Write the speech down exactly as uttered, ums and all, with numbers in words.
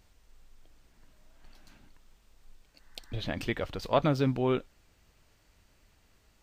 Durch einen Klick auf das Ordnersymbol